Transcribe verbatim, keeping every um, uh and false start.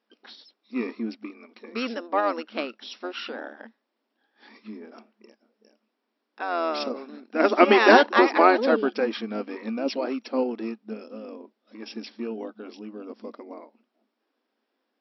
Yeah, he was beating them cakes. Beating them barley cakes, for sure. Yeah, yeah, yeah. Oh, so that's, I yeah, mean, that was I, my I really... interpretation of it, and that's why he told it the, uh, I guess his field workers, leave her the fuck alone.